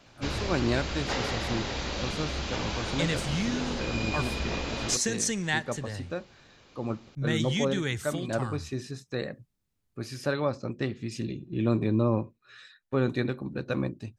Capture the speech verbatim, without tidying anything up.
Incluso bañarte, o sea, son cosas que a lo mejor son And if you are que, sensing that today, como el, may el no you do a full caminar, pues sí es este, pues es algo bastante difícil y, y lo entiendo, pues lo entiendo completamente.